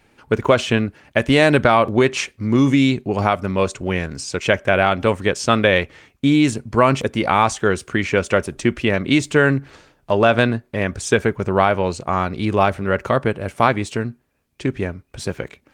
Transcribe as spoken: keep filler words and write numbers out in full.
with a question at the end about which movie will have the most wins. So check that out. And don't forget, Sunday, E's Brunch at the Oscars pre-show starts at two p.m. Eastern, eleven a.m. Pacific, with Arrivals on E! Live from the Red Carpet at five Eastern, two p.m. Pacific.